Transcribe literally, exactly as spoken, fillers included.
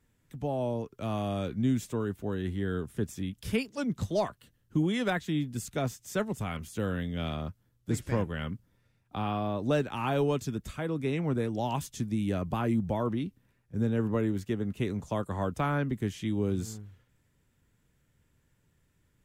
basketball uh, news story for you here, Fitzy. Caitlin Clark, who we have actually discussed several times during uh, this program, uh, led Iowa to the title game where they lost to the uh, Bayou Barbie, and then everybody was giving Caitlin Clark a hard time because she was mm.